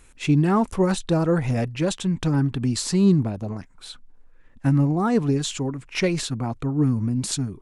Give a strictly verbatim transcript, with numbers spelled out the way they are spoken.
She now thrust out her head just in time to be seen by the lynx, and the liveliest sort of chase about the room ensued.